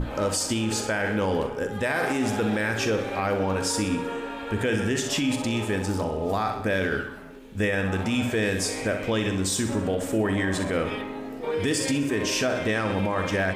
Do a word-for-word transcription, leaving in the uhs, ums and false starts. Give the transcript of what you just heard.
of Steve Spagnuolo. That is the matchup I want to see, because this Chiefs defense is a lot better than the defense that played in the Super Bowl four years ago. This defense shut down Lamar Jackson.